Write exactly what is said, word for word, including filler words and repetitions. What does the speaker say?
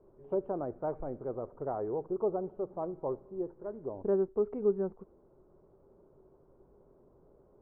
Trzecia najstarsza impreza w kraju, tylko za mistrzostwami Polski i Ekstraligą. Prezes Polskiego Związku